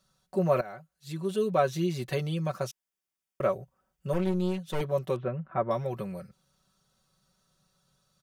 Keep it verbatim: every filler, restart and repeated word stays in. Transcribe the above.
कुमारआ जिगुजौ बाजि जिथाइनि माखासे सावथुनफोराव नलिनी जयवंतजों हाबा मावदोंमोन।